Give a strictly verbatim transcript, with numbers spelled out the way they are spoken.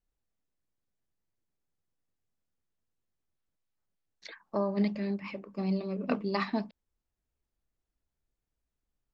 اه، وانا كمان بحبه كمان لما بيبقى باللحمة.